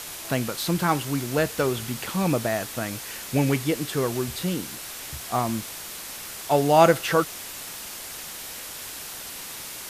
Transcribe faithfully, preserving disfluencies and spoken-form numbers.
thing, but sometimes we let those become a bad thing when we get into a routine. Um, a lot of church